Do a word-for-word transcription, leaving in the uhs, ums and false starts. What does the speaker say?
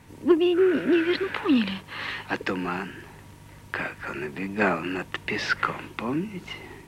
Вы меня неверно поняли. А туман, как он убегал над песком, помните?